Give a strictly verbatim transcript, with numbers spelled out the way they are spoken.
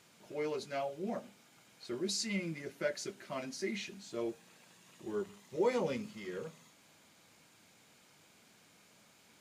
coil is now warm. So we're seeing the effects of condensation. So we're boiling here,